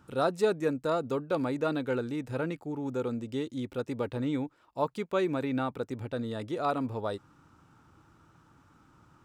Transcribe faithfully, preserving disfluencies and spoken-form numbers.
ರಾಜ್ಯಾದ್ಯಂತ ದೊಡ್ಡ ಮೈದಾನಗಳಲ್ಲಿ ಧರಣಿ ಕೂರುವುದರೊಂದಿಗೆ ಈ ಪ್ರತಿಭಟನೆಯು ಆಕ್ಯುಪೈ ಮರೀನಾ ಪ್ರತಿಭಟನೆಯಾಗಿ ಆರಂಭವಾಯಿತು.